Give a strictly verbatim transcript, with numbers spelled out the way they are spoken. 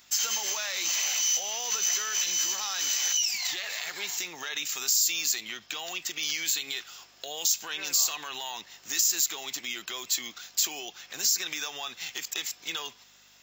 them away, all the dirt and grime. Get everything ready for the season. You're going to be using it all spring and summer long. This is going to be your go-to tool, and this is going to be the one, if, if you know,